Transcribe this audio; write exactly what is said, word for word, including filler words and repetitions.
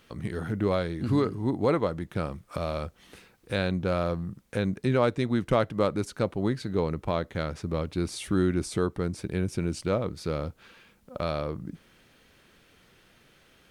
I'm here. Who do I? Mm-hmm. Who, who? What have I become? Uh, and um, and you know, I think we've talked about this a couple of weeks ago in a podcast about just shrewd as serpents and innocent as doves. Uh, uh,